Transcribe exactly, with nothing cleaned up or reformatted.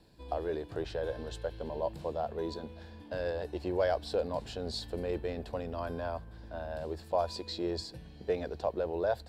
I really appreciate it and respect them a lot for that reason. Uh, if you weigh up certain options, for me being twenty-nine now, uh, with five, six years being at the top level left,